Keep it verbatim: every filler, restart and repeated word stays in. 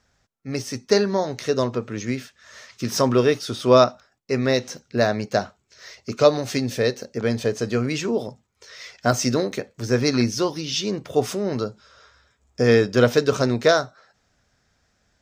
mais c'est tellement ancré dans le peuple juif qu'il semblerait que ce soit Emet la Hamita. Et comme on fait une fête, eh ben une fête ça dure huit jours. Ainsi donc, vous avez les origines profondes euh, de la fête de Hanouka